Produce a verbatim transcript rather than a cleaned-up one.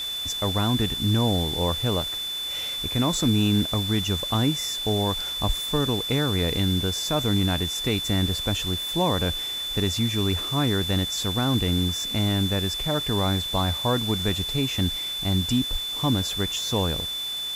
a rounded knoll or hillock. It can also mean a ridge of ice or a fertile area in the southern United States and especially Florida that is usually higher than its surroundings and that is characterized by hardwood vegetation and deep humus-rich soil.